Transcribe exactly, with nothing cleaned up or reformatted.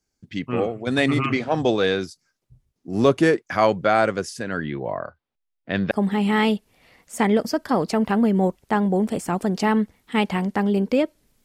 people mm. when they need mm-hmm. to be humble is look at how bad of a sinner you are. And th- không hai hai, sản lượng xuất khẩu trong tháng mười một tăng bốn phẩy sáu phần trăm, hai tháng tăng liên tiếp.